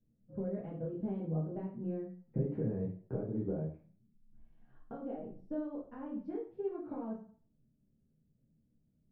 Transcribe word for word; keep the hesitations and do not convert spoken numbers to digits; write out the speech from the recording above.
Reporter Emily Penn. Welcome back, Amir. Hey, Trinae. Glad to be back. Okay, so I just came across